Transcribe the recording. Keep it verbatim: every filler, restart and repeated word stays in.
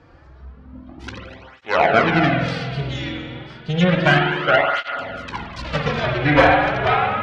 Yeah, can you, can you attack? Okay, now do that.